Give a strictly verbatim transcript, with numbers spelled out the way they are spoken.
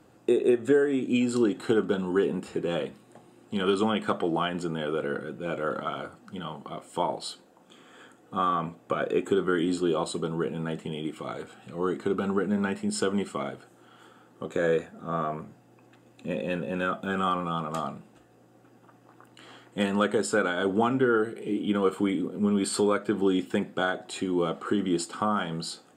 it, it very easily could have been written today. You know, there's only a couple lines in there that are that are uh, you know uh, false. Um, but it could have very easily also been written in nineteen eighty-five, or it could have been written in nineteen seventy-five. Okay, um, and, and and on and on and on. And like I said, I wonder, you know, if we when we selectively think back to uh, previous times,